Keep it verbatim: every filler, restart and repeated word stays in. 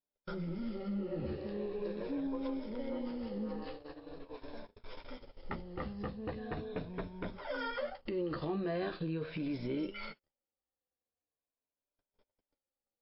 Une grand-mère lyophilisée